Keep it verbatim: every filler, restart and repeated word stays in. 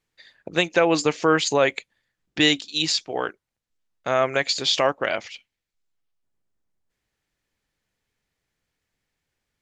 I think that was the first like big esport um, next to StarCraft.